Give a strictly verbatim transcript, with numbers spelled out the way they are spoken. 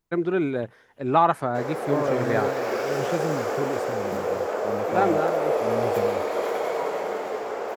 كام دول ال اللي أعرف أجيب فيهم آه، شغل يعني يعني. مش لازم تقول اسم ال لأ المكان ما مش